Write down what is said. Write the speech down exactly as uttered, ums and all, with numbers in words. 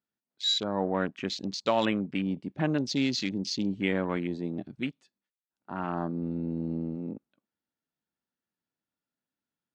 So we're just installing the dependencies. You can see here we're using Vite. Um,